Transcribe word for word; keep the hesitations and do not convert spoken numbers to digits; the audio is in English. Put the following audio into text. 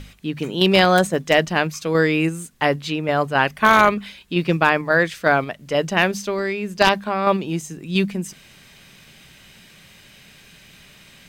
You can email us at deadtimestories at gmail dot com. You can buy merch from deadtimestories dot com. You, you can...